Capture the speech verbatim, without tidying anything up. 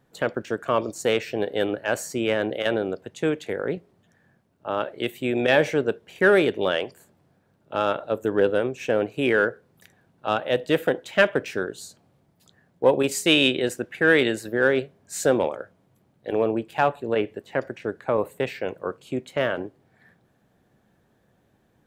temperature compensation in the S C N and in the pituitary. Uh, if you measure the period length uh, of the rhythm, shown here, uh, at different temperatures, what we see is the period is very similar. And when we calculate the temperature coefficient, or Q ten,